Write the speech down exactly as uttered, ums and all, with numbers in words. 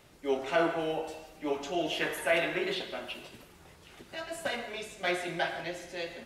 your cohort, your tall ship sailing leadership functions. Now, this may seem mechanistic and